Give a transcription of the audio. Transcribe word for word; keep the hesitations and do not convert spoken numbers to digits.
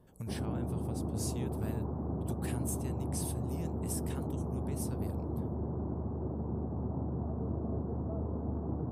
und schau einfach, was passiert, weil du kannst ja nichts verlieren. Es kann doch nur besser werden.